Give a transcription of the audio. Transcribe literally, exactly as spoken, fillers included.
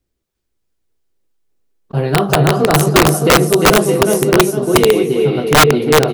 あれ、なんか、なんかすごいステージとかすごいすごい、なんかテレビで見た